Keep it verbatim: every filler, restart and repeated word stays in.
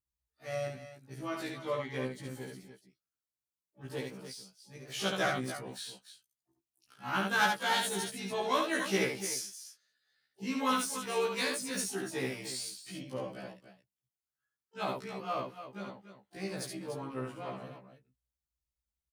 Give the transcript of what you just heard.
And if you want to take a dog, you're getting two fifty. Ridiculous. They shut down these books. I'm not fast as Peepo Wonder Cakes. He wants to go against Mister Dave's Peepo bet. No, Peepo, oh, no. Dave has Peepo Wonder as well, right?